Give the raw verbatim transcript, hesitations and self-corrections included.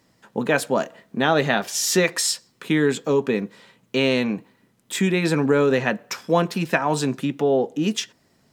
Well, guess what? Now they have six piers open. In two days in a row, they had twenty thousand people each.